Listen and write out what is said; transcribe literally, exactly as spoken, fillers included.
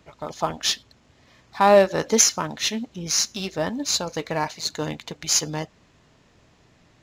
reciprocal function. However, this function is even, so the graph is going to be symmetric.